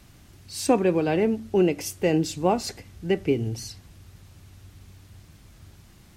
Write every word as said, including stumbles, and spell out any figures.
Sobrevolarem un extens bosc de pins.